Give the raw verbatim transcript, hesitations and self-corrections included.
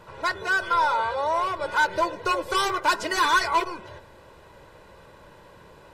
bắt tên mà ô mà thà tung tung so mà thà chỉ này hai ông